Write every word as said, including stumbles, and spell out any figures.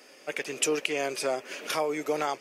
market in Turkey, and uh, how are you gonna